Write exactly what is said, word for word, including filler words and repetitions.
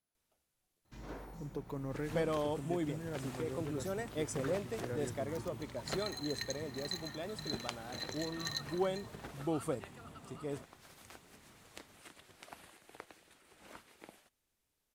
Junto con Orrego, pero muy bien, así que conclusiones, excelente, descarguen su aplicación y esperen el día de su cumpleaños que les van a dar un buen buffet. Así que